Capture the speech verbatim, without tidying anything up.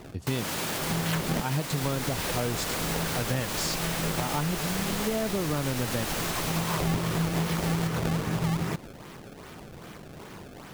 with him. I had to learn to host events. Uh, I had never run an event.